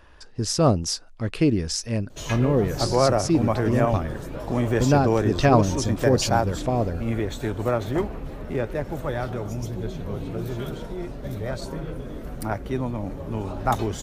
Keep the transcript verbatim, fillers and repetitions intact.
His sons, Arcadius and Honorius, Agora, succeeded uma to the empire, com investidores russos interessados em investir do Brasil e até acompanhado de alguns investidores brasileiros que investem aqui no, no, na Rússia.